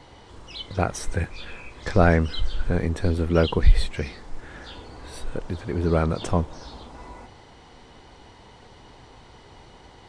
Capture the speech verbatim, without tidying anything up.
That's the claim uh, in terms of local history, certainly that it was around that time.